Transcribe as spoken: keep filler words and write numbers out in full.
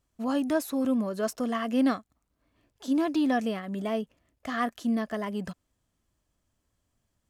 वैध सोरुम हो जस्तो लागेन। किन डिलरले हामीलाई कार किन्नका लागि ध